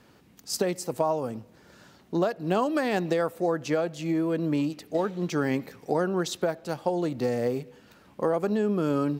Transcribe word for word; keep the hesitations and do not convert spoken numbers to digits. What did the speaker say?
states the following: "Let no man therefore judge you in meat or in drink or in respect to holy day or of a new moon